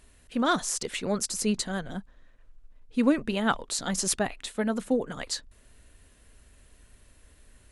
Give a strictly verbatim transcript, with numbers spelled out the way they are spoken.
He must, if she wants to see Turner. He won't be out, I suspect, for another fortnight.